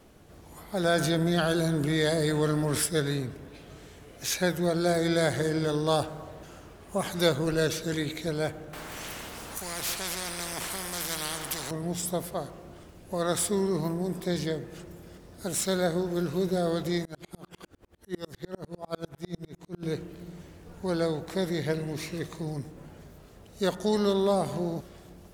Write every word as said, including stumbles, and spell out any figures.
وعلى جميع الأنبياء والمرسلين. أشهد أن لا إله إلا الله وحده لا شريك له، وأشهد أن محمدًا عبده المصطفى ورسوله المنتجب، أرسله بالهدى ودين الحق ليظهره على الدين كله ولو كره المشركون. يقول الله